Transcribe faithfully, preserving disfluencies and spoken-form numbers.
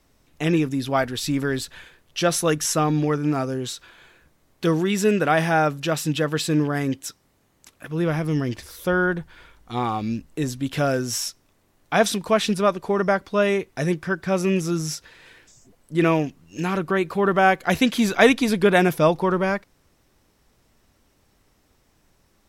any of these wide receivers, just like some more than others. The reason that I have Justin Jefferson ranked, I believe I have him ranked third, um, is because I have some questions about the quarterback play. I think Kirk Cousins is, you know, not a great quarterback. I think he's I think he's a good N F L quarterback.